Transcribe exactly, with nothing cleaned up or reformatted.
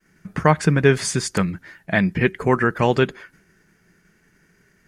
approximative system, and Pitt-Corder called it